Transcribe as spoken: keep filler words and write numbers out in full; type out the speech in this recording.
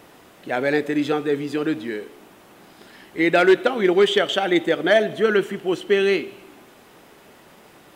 qui avait l'intelligence des visions de Dieu. Et dans le temps où il rechercha l'Éternel, Dieu le fit prospérer.